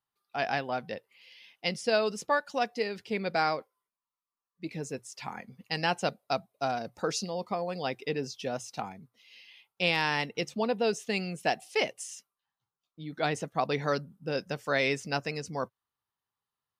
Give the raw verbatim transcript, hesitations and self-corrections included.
I, I loved it. And so the Spark Collective came about because it's time. And that's a, a, a personal calling. Like, it is just time. And it's one of those things that fits. You guys have probably heard the, the phrase, nothing is more